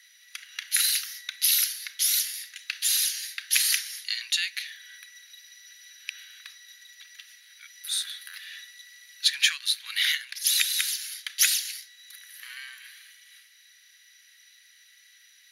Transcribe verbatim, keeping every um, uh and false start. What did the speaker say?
Intake. Oops. Let's control this with one hand.